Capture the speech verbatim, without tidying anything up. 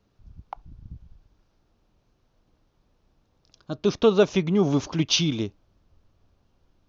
а ты что за фигню вы включили